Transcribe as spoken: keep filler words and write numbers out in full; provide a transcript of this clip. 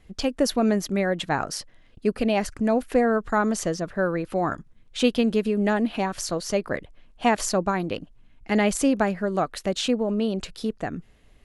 Take this woman's marriage vows. You can ask no fairer promises of her reform. She can give you none half so sacred, half so binding, and I see by her looks that she will mean to keep them.